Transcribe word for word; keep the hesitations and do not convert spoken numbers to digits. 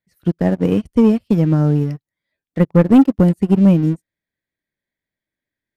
disfrutar de este viaje llamado vida. Recuerden que pueden seguirme en Instagram